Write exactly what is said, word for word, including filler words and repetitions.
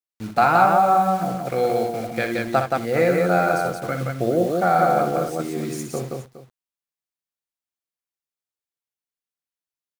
otro como que avienta piedras, otro empuja, algo así he visto.